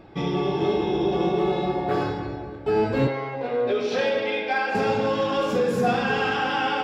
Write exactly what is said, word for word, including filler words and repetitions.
Eu chego em casa, você sabe,